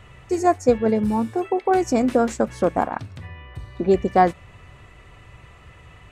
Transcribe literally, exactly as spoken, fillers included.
যাচ্ছে বলে মন্তব্য করেছেন দর্শক শ্রোতারা। গীতিকার